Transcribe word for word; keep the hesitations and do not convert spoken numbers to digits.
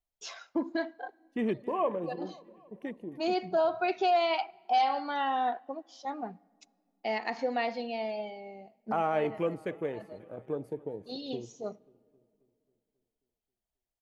Te irritou, mas o que que... Me irritou porque é uma... Como que chama? É, a filmagem é... Ah, é em plano sequência. É plano sequência. Isso. Sim.